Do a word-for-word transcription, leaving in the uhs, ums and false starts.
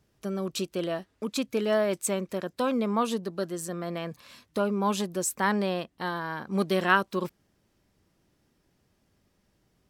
на учителя. Учителя е центъра. Той не може да бъде заменен. Той може да стане а, модератор.